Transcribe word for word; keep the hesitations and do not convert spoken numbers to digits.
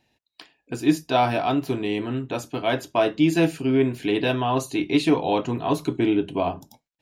Es ist daher anzunehmen, dass bereits bei dieser frühen Fledermaus die Echoortung ausgebildet war.